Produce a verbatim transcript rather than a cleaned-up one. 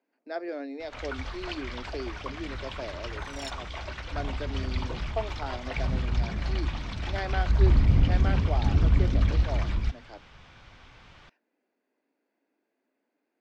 ณ ปัจจุบันนี้เนี่ยคนที่อยู่ในสื่อคนที่อยู่ในกระแสหรือพวกนี้ครับมันจะมีช่องทางในการดำเนินงานที่ง่ายมากขึ้นง่ายมากกว่าเมื่อเทียบกับเมื่อก่อนนะครับ